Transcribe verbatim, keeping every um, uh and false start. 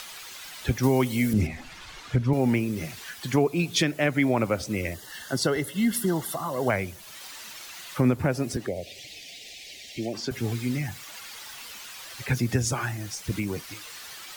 to draw you near, to draw me near, to draw each and every one of us near. And so if you feel far away from the presence of God, he wants to draw you near because he desires to be with you.